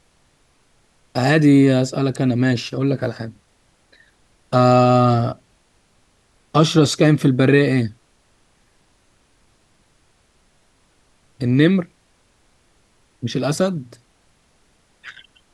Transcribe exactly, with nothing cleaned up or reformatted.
عادي اسالك انا، ماشي اقول لك على حاجه. آه اشرس كائن في البريه ايه؟ النمر. مش الاسد.